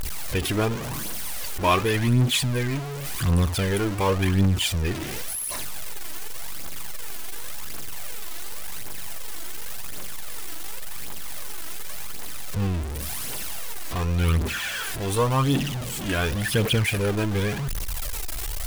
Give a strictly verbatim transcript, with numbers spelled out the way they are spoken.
Peki ben Barbie evinin içinde miyim? Anlattığına göre Barbie evinin içindeyim. Hmm. Anlıyorum. O zaman abi yani ilk yapacağım şeylerden biri